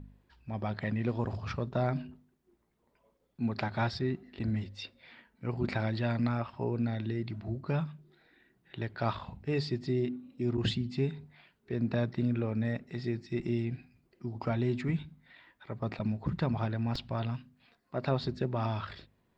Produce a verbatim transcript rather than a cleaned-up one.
mabaka ne le gore go shota motlakase le metsi. Mme go tlhaga jaana go na le dibuka le kago e setse e rusitse, penta ya teng lone e setse e utlwaletswe. Re batla mokhuduthamaga le masepala ba tlhalosetse baagi